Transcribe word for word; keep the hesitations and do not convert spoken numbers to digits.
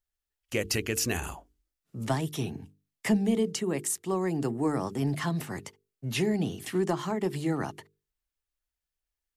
Get tickets now. Viking, committed to exploring the world in comfort. Journey through the heart of Europe.